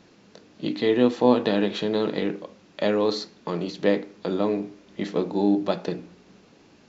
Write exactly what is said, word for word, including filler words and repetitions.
IT carried four directional arrows on its back along with A go button